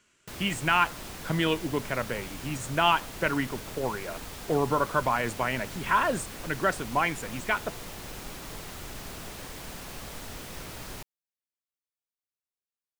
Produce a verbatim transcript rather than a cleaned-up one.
He's not Camilo Ugo Carabelli. He's not Federico Coria or Roberto Carballes Baena. He has an aggressive mindset. He's got the